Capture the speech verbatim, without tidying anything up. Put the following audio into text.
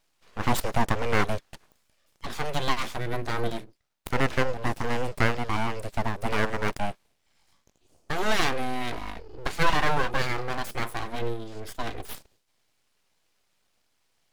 وحشني ده، طمنا عليك. الحمد لله يا حبيبي، انت عامل ايه؟ انا الحمد لله تمام. انت عامل الايام دي كده والدنيا عامله معاك ايه؟ والله يعني بحاول اروق بقى، عمال اسمع في اغاني مش طايق نفسي.